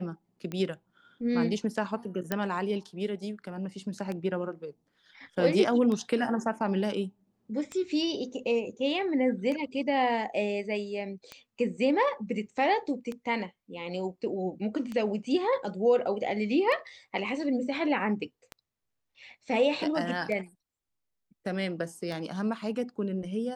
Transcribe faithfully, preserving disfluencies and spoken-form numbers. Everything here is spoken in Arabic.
كبيرة، ما إمم. عنديش مساحة أحُط الجزّامة العالية الكبيرة دي، وكمان ما فيش مساحة كبيرة ورا الباب، باقول فدي لِك أول إيه مشكلة أنا مش عارفة أعمل لها إيه. بُصّي في إك آآ IKEA منزّلة كده آآ زي جزّمة بتتفرد وبتتّنى، يعني وبت وممكن تزوّديها أدوار أو تقلّليها على حسب المساحة اللي عندِك، فهي ت حلوة أنا جدًا. تمام، بس يعني أهم حاجة تكون إن هي